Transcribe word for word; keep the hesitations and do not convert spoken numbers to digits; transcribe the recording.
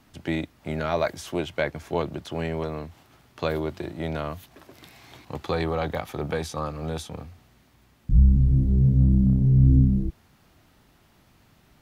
beat. You know, I like to switch back and forth between with them, play with it, you know. I'll play what I got for the bass line on this one.